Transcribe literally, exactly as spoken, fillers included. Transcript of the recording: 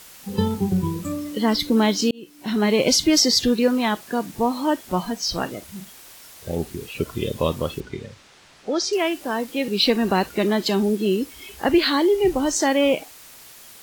राजकुमार जी, हमारे SPS studio में आपका बहुत बहुत स्वागत है। थैंक यू, शुक्रिया, बहुत बहुत शुक्रिया। ओसीआई कार्ड के विषय में बात करना चाहूँगी। अभी हाल ही में बहुत सारे